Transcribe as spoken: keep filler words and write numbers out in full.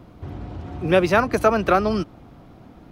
Me avisaron que estaba entrando un